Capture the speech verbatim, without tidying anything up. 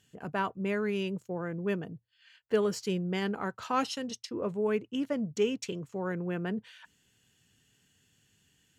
about marrying foreign women. Philistine men are cautioned to avoid even dating foreign women.